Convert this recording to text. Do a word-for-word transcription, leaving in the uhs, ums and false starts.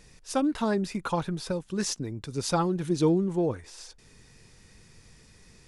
Sometimes he caught himself listening to the sound of his own voice.